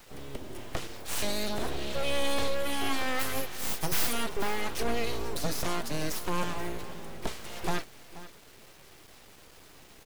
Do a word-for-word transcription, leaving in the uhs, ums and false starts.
dreams are satisfied.